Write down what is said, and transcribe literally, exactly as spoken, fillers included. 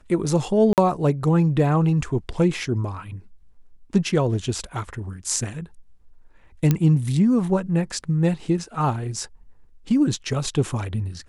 It was a whole lot like going down into a placer mine, the geologist afterwards said. And in view of what next met his eyes, he was justified in his